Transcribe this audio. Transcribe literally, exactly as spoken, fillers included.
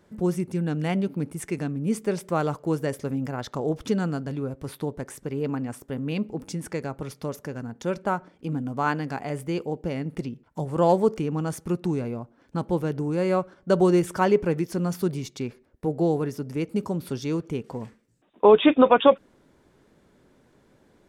pozitivnem mnenju kmetijskega ministrstva lahko zdaj slovenjgraška občina nadaljuje postopek sprejemanja sprememb občinskega prostorskega načrta, imenovanega S D O P N tri. A v rovu temu nasprotujejo. Napovedujejo, da bodo iskali pravico na sodiščih. Pogovori z odvetnikom so že v teku. Očitno pač